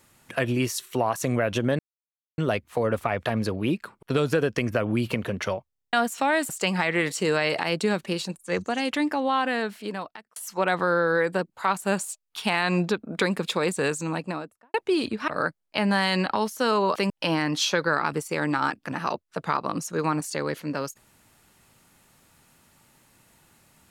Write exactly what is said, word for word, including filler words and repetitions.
at least flossing regimen, like four to five times a week. Those are the things that we can control. Now, as far as staying hydrated too, I, I do have patients say, but I drink a lot of, you know, X, whatever the processed canned drink of choices. And I'm like, no, it's got to be, you have. And then also, things and sugar obviously are not going to help the problem. So we want to stay away from those.